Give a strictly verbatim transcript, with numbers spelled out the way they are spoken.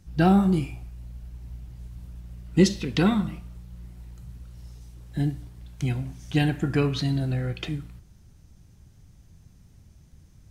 Donnie, Mister Donnie. And, you know, Jennifer goes in and there are two